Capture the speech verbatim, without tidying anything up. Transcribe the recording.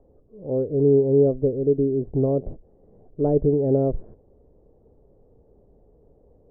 or any any of the L E D is not lighting enough.